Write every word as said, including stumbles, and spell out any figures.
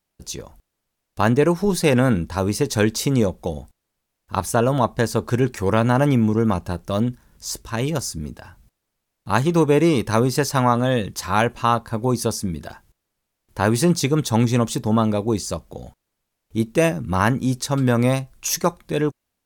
반대로 후세는 다윗의 절친이었고 압살롬 앞에서 그를 교란하는 임무를 맡았던 스파이였습니다. 아히도벨이 다윗의 상황을 잘 파악하고 있었습니다. 다윗은 지금 정신없이 도망가고 있었고 이때 만 이천 명의 추격대를